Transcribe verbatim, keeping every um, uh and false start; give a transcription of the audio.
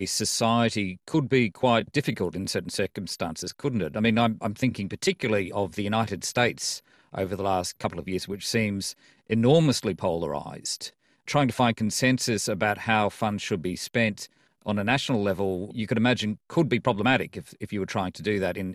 society could be quite difficult in certain circumstances, couldn't it? I mean, I'm, I'm thinking particularly of the United States over the last couple of years, which seems enormously polarised. Trying to find consensus about how funds should be spent on a national level, you could imagine, could be problematic if, if you were trying to do that in,